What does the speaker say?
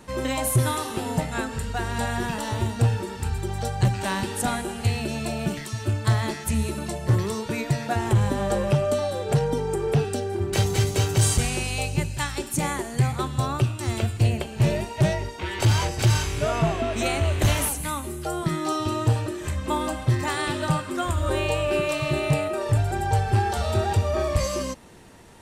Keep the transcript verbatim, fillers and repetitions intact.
tresnomu ngambang kacone atimu bimbang sing tak jaluk omongan ini yen tresnoku mung karo kowe